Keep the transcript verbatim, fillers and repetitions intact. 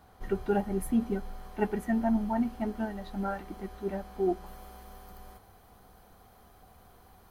Las estructuras del sitio representan un buen ejemplo de la llamada arquitectura Puuc.